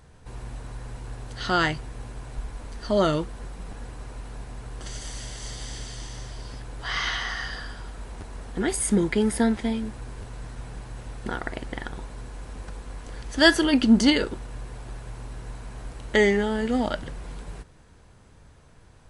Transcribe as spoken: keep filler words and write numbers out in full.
Hi. Hello. Wow. Am I smoking something? Not right now. So that's what I can do. And I thought.